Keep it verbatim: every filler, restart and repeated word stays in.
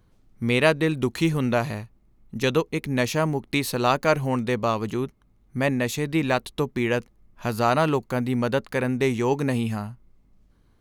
ਮੇਰਾ ਦਿਲ ਦੁਖੀ ਹੁੰਦਾ ਹੈ ਜਦੋਂ ਇੱਕ ਨਸ਼ਾ ਮੁਕਤੀ ਸਲਾਹਕਾਰ ਹੋਣ ਦੇ ਬਾਵਜੂਦ ਮੈਂ ਨਸ਼ੇ ਦੀ ਲਤ ਤੋਂ ਪੀੜਤ ਹਜ਼ਾਰਾਂ ਲੋਕਾਂ ਦੀ ਮਦਦ ਕਰਨ ਦੇ ਯੋਗ ਨਹੀਂ ਹਾਂ।